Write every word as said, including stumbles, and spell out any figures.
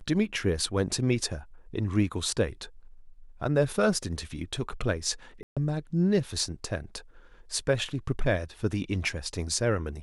Demetrius went to meet her in regal state, and their first interview took place in a magnificent tent, specially prepared for the interesting ceremony.